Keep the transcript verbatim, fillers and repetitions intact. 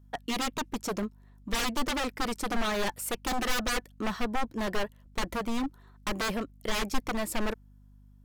ഇരട്ടിപ്പിച്ചതും വൈദ്യുതവൽക്കരിച്ചതുമായ സെക്കന്ദരാബാദ് മഹബൂബ് നഗർ പദ്ധതിയും അദ്ദേഹം രാജ്യത്തിന് സമർപ്പിച്ചു.